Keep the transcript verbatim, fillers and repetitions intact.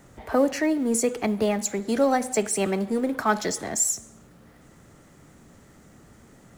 Poetry, music, and dance were utilized to examine human consciousness.